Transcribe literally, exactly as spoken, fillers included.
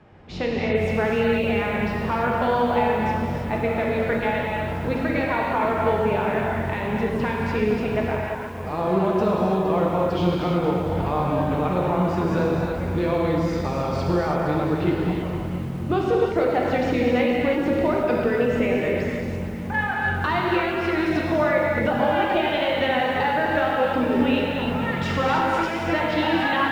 Is ready and powerful, and I think that we forget we forget how powerful we are, and it's time to take it back. Uh, we want to hold our politicians accountable. Um, a lot of the promises that they always uh, swear out, they never keep. Most of the protesters here tonight were in support of Bernie Sanders. I'm here to support the only candidate that I've ever felt with complete trust that he is not